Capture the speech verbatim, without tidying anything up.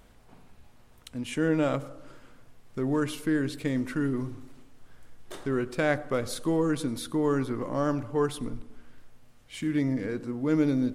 And sure enough, their worst fears came true. They were attacked by scores and scores of armed horsemen, shooting at the women and the